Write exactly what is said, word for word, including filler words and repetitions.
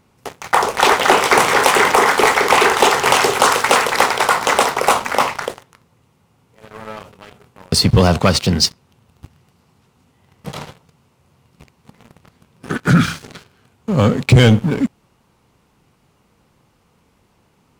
People have questions. uh, can